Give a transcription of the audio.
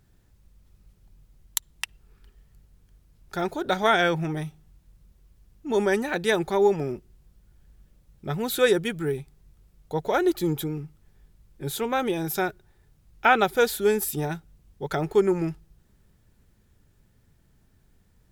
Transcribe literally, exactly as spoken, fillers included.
Kanko da hɔ a ɛrehome, mmom ɛnyɛ adeɛ nkwa wɔ mu. N'ahosuo yɛ bibire, kɔkɔɔ ne tuntum. Nsoromma mmiɛnsa a n'afasuo nsia wɔ kanko no mu.